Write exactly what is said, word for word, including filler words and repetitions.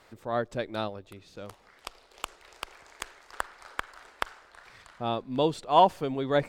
for our technology. So uh, most often we recognize